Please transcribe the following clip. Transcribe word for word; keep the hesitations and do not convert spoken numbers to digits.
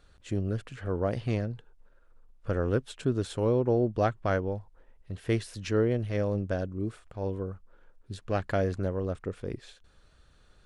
June lifted her right hand, put her lips to the soiled old black Bible, and faced the jury and Hale and Bad Ruth Tolliver, whose black eyes never left her face.